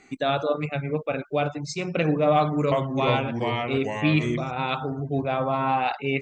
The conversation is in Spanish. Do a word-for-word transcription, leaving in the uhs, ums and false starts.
invitaba a todos mis amigos para el cuarto y siempre jugaba God of War, eh, FIFA, jugaba eh,